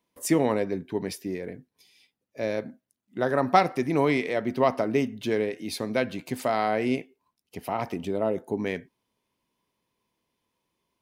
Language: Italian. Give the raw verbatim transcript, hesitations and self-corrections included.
del tuo mestiere. Eh, la gran parte di noi è abituata a leggere i sondaggi che fai, che fate in generale come